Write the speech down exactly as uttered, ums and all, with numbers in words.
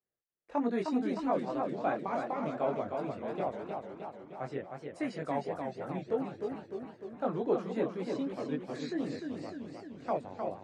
他们对新晋跳槽的五百八十八名高管进行了调查，发现这些高管能力都一样，但如果出现对新团队不适应的情况，跳槽后